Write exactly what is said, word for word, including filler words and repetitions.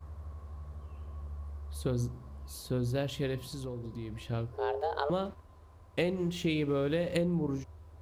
Söz sözler şerefsiz oldu diye bir şarkı vardı ama en şeyi böyle en vurucu